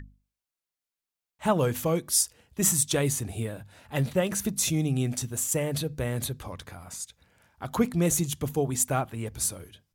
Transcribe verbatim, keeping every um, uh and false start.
Hello folks, this is Jason here, and thanks for tuning in to the Santa Banter podcast. A quick message before we start the episode.